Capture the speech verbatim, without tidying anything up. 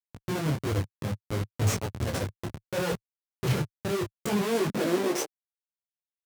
Pero, pero también tenemos